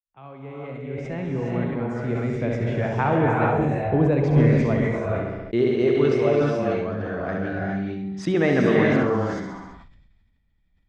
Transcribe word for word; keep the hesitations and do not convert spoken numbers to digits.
Oh yeah, yeah. And you were saying you were working on C M A Fest this year. How was that? What was that experience like? It, it was like, like, I mean, C M A number one.